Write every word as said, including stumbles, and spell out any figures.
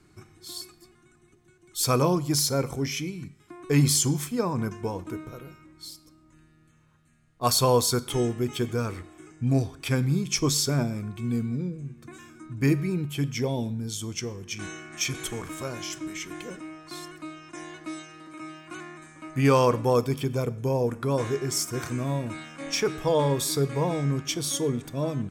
صلای سرخوشی ای صوفیان باده پرست. اساس توبه که در محکمی چو سنگ نمود، ببین که جام زجاجی چه طرفش بشکست. بیار باده که در بارگاه استغنا، چه پاسبان و چه سلطان